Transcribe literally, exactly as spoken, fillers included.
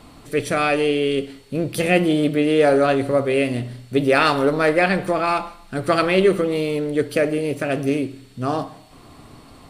speciali incredibili, allora dico va bene, vediamolo, magari ancora, ancora meglio con gli occhialini tre D, no?